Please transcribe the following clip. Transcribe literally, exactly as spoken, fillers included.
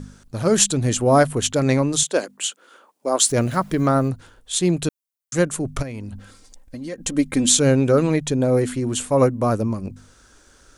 The host and his wife were standing on the steps, whilst the unhappy man seemed to dreadful pain, and yet to be concerned only to know if he was followed by the monk.